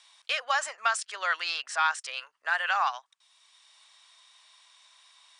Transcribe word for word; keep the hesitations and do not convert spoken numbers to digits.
It wasn't muscularly exhausting, not at all.